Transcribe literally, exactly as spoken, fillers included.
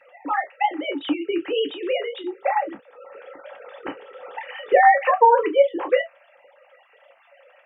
My message using P G Manage instead. There are a couple of additional bits.